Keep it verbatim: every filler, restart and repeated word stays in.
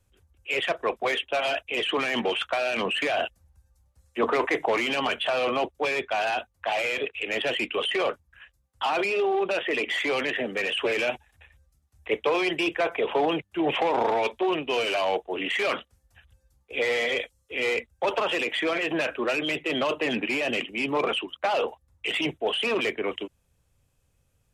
esa propuesta es una emboscada anunciada. Yo creo que Corina Machado no puede ca- caer en esa situación. Ha habido unas elecciones en Venezuela que todo indica que fue un triunfo rotundo de la oposición. Eh, eh, otras elecciones naturalmente no tendrían el mismo resultado. Es imposible que lo tuvieran.